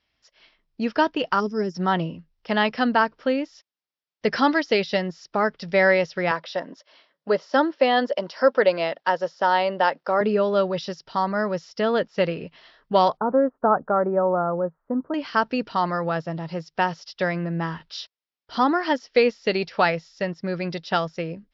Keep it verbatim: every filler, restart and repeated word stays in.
You've got the Alvarez money. Can I come back, please? The conversation sparked various reactions, with some fans interpreting it as a sign that Guardiola wishes Palmer was still at City, while others thought Guardiola was simply happy Palmer wasn't at his best during the match. Palmer has faced City twice since moving to Chelsea,